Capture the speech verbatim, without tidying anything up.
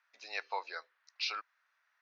nigdy nie powie, czy